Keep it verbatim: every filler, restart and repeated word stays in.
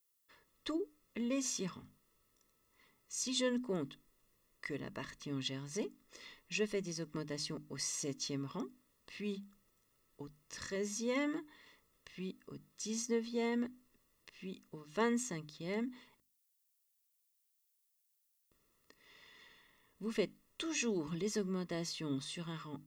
tous les six rangs. Si je ne compte que la partie en jersey, je fais des augmentations au septième rang, puis au treizième, puis au dix-neuvième, puis au vingt-cinquième. Vous faites toujours les augmentations sur un rang